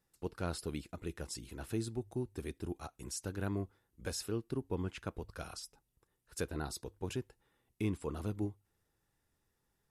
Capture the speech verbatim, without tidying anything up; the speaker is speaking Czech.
v podcastových aplikacích na Facebooku, Twitteru a Instagramu bez filtru pomlčka podcast. Chcete nás podpořit? Info na webu